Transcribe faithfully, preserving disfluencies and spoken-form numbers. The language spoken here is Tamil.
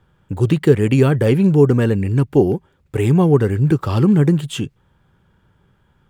குதிக்க ரெடியா டைவிங் போர்டு மேல நின்னப்போ பிரேமாவோட ரெண்டு காலும் நடுங்கிச்சு.